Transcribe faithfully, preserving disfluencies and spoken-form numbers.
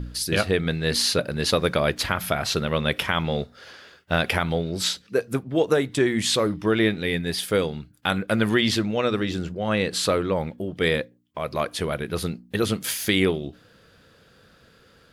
It's yep. him and this uh, and this other guy, Tafas, and they're on their camel uh, camels. The, the, what they do so brilliantly in this film, and, and the reason, one of the reasons why it's so long, albeit I'd like to add, it doesn't it doesn't feel